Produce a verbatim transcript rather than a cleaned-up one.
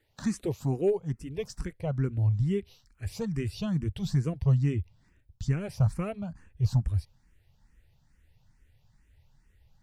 Cristoforo est inextricablement liée à celle des siens et de tous ses employés. Pia, sa femme, et son principal